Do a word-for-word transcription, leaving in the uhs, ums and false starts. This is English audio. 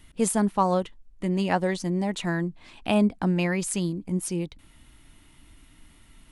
His son followed, then the others in their turn, and a merry scene ensued.